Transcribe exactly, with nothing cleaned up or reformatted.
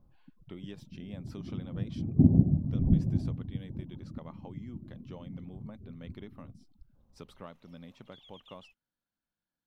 to E S G and social innovation. Don't miss this opportunity to discover how you can join the movement and make a difference. Subscribe to the Nature Pact podcast